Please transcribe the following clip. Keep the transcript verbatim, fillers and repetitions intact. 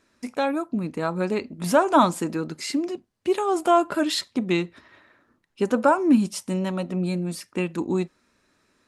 Müzikler yok muydu ya? Böyle güzel dans ediyorduk. Şimdi biraz daha karışık gibi. Ya da ben mi hiç dinlemedim yeni müzikleri de